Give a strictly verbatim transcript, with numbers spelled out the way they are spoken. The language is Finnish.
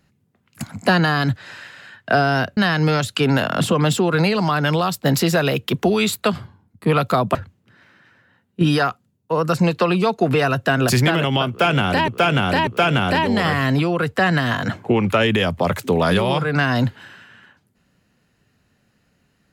tänään. Näen myöskin Suomen suurin ilmainen lasten sisäleikkipuisto, kyläkaupan. Ja ootas, nyt oli joku vielä tällä. Siis nimenomaan tänään, tä, niin tänään, tä, niin tänään. Tänään, juuri. juuri tänään. Kun tämä Idea Park tulee, joo. Juuri näin.